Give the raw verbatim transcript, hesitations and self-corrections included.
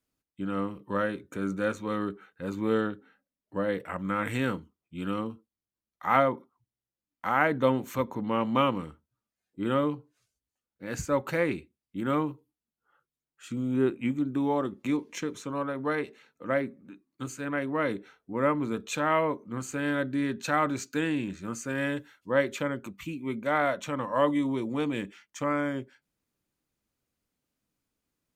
you know, right? Because that's where that's where, right? I'm not him, you know. I I don't fuck with my mama, you know. That's okay, you know. She, you can do all the guilt trips and all that, right? Like, you know what I'm saying, like, right. When I was a child, you know what I'm saying, I did childish things, you know what I'm saying, right? Trying to compete with God, trying to argue with women, trying